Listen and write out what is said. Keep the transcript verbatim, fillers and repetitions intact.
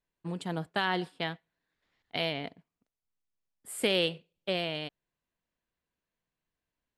mucha nostalgia. Eh, sí, eh,